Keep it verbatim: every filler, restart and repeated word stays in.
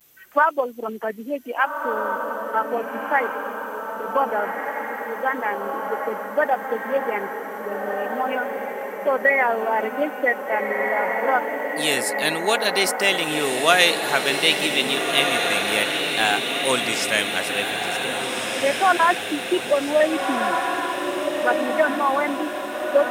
trouble from Kadiheti up to uh, forty-five, the border of Uganda and the border of Kadiheti and uh, Moyo. So they are registered and we are brought. Yes, and what are they telling you? Why haven't they given you anything yet uh, all this time as refugees? They told us to keep on waiting, but we don't know when this